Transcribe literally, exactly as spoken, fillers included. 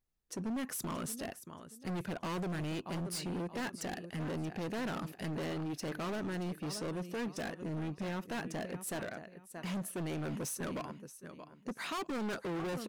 to the next smallest debt, and you put all the money into that debt, and then you pay that off, and then you take all that money if you still have a third debt, and you pay off that debt, et cetera. Hence the name of the snowball. The problem with